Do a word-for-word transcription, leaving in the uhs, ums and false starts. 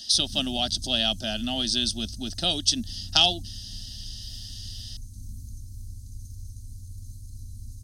So fun to watch it play out, Pat, and always is with, with Coach, and how